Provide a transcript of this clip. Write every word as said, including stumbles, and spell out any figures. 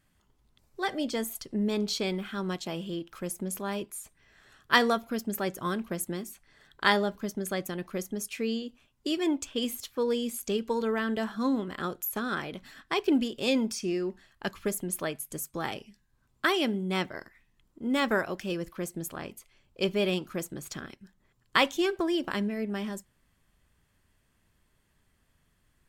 Let me just mention how much I hate Christmas lights. I love Christmas lights on Christmas. I love Christmas lights on a Christmas tree, even tastefully stapled around a home outside. I can be into a Christmas lights display. I am never, never okay with Christmas lights if it ain't Christmas time. I can't believe I married my husband.